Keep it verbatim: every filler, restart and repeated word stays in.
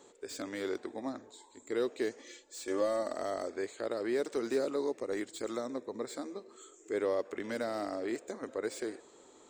de San Miguel de Tucumán. Que creo que se va a dejar abierto el diálogo para ir charlando, conversando, pero a primera vista me parece